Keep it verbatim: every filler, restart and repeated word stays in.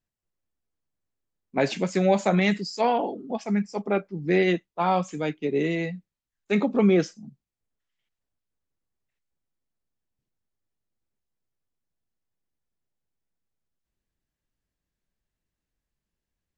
Mas, tipo assim, um orçamento só, um orçamento só pra tu ver tal, se vai querer. Sem compromisso.